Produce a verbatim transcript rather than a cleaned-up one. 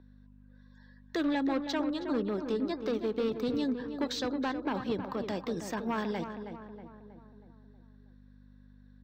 Từng là một trong những người nổi tiếng nhất tê vê bê, thế nhưng cuộc sống bán bảo hiểm của tài tử xa hoa lại